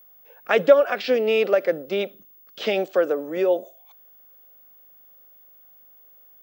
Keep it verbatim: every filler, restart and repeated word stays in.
I don't actually need like a deep king for the real